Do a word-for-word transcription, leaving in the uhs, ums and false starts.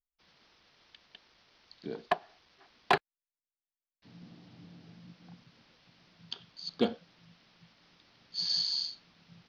Good. Sk. S.